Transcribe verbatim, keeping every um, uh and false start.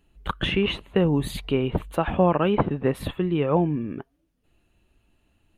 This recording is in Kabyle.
Taqcict tahuskayt, d taḥuṛayt, d asfel iɛum.